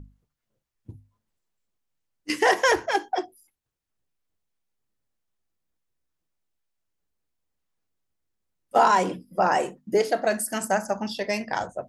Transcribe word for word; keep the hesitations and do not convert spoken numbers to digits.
Vai, vai. Deixa para descansar só quando chegar em casa.